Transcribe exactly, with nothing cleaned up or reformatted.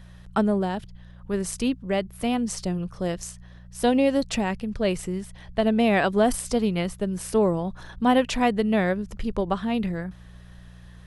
On the left were the steep red sandstone cliffs, so near the track in places that a mare of less steadiness than the sorrel might have tried the nerve of the people behind her.